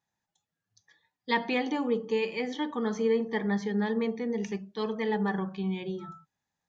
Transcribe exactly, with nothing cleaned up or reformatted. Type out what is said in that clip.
La piel de Urique es reconocida internacionalmente en el sector de la marroquinería.